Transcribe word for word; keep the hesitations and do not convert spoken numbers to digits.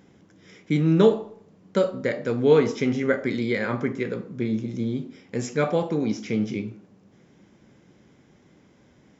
He noted that the world is changing rapidly and unpredictably and Singapore too is changing